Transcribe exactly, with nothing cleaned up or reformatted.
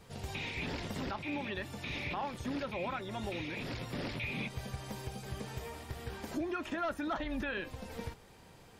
나쁜 놈이네. 마왕 지 혼자서 어랑 이만 먹었네. 공격해라 슬라임들.